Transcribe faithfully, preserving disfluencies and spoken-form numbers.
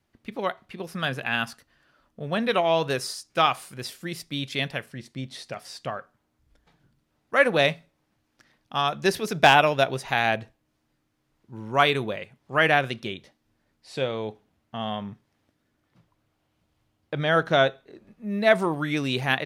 people are, people sometimes ask, well, when did all this stuff, this free speech, anti-free speech stuff start? Right away. Uh, this was a battle that was had right away, right out of the gate. So um, America never really had,